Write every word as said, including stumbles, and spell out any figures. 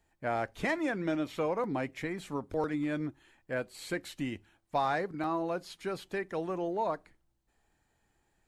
Uh, Kenyon, Minnesota, Mike Chase reporting in at sixty-five. Now let's just take a little look.